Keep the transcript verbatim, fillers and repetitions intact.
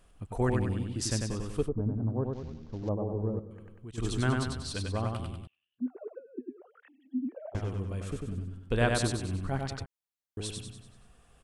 Accordingly, he sent both footmen and horsemen to level the road, which was mountainous and rocky, over by footmen, but absolutely impractical for horsemen.